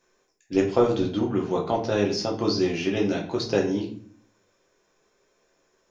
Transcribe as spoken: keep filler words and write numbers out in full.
L'épreuve de double voit quant à elle s'imposer Jelena Costany.